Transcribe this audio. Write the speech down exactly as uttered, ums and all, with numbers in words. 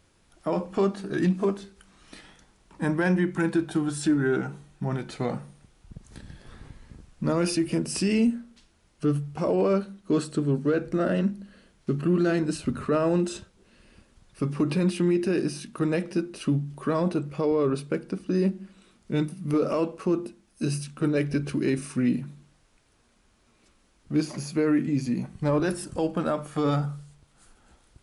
output, uh, input, and then we print it to the serial monitor. Now as you can see, the power goes to the red line, the blue line is the ground, the potentiometer is connected to ground and power respectively, and the output is connected to A three. This is very easy. Now let's open up the